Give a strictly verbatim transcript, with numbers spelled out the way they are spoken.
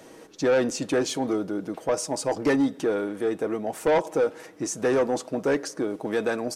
je dirais, une situation de, de, de croissance organique euh, véritablement forte. Et c'est d'ailleurs dans ce contexte qu'on vient d'annoncer